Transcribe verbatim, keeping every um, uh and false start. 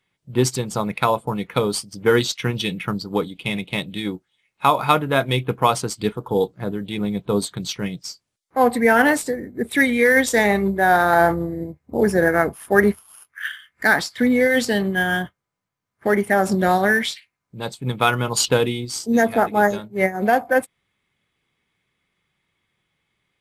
distance on the California coast. It's very stringent in terms of what you can and can't do. How, how did that make the process difficult, Heather, dealing with those constraints? Oh, to be honest, three years and, um, what was it, about forty, gosh, three years and uh, forty thousand dollars. And that's been environmental studies. And that's not my, yeah, that, that's